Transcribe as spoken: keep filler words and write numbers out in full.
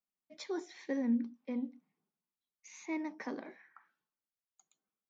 It was filmed in Cinecolor.